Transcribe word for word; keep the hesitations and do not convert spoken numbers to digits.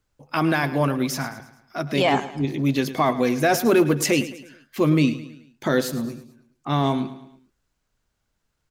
I'm not going to resign. I think yeah. we, we just part ways. That's what it would take for me personally. Um,